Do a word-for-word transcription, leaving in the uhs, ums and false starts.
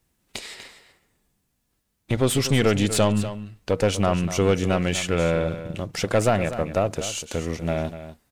Nieposłuszni rodzicom, to też nam przywodzi na myśl no, przekazania, prawda? Też te różne